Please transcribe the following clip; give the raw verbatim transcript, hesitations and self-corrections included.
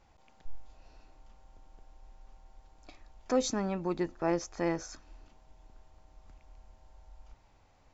точно не будет по стс